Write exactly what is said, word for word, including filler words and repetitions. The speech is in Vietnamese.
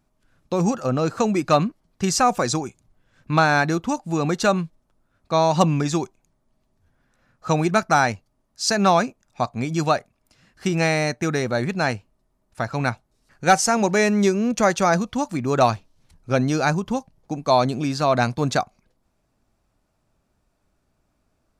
Tôi hút ở nơi không bị cấm thì sao phải dụi, mà điếu thuốc vừa mới châm, co hầm mới dụi. Không ít bác tài sẽ nói hoặc nghĩ như vậy khi nghe tiêu đề bài viết này, phải không nào? Gạt sang một bên những choai choai hút thuốc vì đua đòi, gần như ai hút thuốc cũng có những lý do đáng tôn trọng.